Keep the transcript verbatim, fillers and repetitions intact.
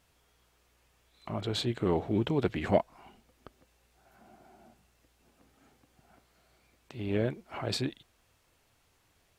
啊，这是一个有弧度的笔画。点还是